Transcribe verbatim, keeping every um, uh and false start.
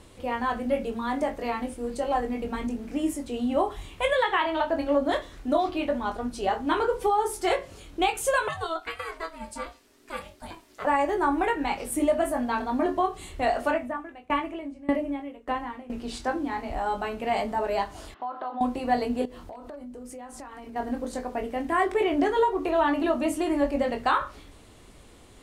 ാണ് അതിൻ്റെ ഡിമാൻഡ് എത്രയാണ്, ഫ്യൂച്ചറിൽ അതിൻ്റെ ഡിമാൻഡ് ഇൻക്രീസ് ചെയ്യുമോ എന്നുള്ള കാര്യങ്ങളൊക്കെ നിങ്ങളൊന്ന് നോക്കിയിട്ട് മാത്രം ചെയ്യാം. നമുക്ക് ഫസ്റ്റ് നെക്സ്റ്റ് നമ്മൾ നോക്കേണ്ടത് എന്താണെന്ന് വെച്ചാൽ അതായത് നമ്മുടെ സിലബസ് എന്താണ്. നമ്മളിപ്പോൾ ഫോർ എക്സാമ്പിൾ മെക്കാനിക്കൽ എഞ്ചിനീയറിംഗ് ഞാൻ എടുക്കാനാണ് എനിക്കിഷ്ടം, ഞാൻ ഭയങ്കര എന്താ പറയുക ഓട്ടോമോട്ടീവ് അല്ലെങ്കിൽ ഓട്ടോ എന്തൂസിയാസ്റ്റ് ആണ്, എനിക്ക് അതിനെക്കുറിച്ചൊക്കെ പഠിക്കാൻ താല്പര്യമുണ്ട് എന്നുള്ള കുട്ടികളാണെങ്കിൽ ഒബ്വിയസ്ലി നിങ്ങൾക്ക് ഇതെടുക്കാം.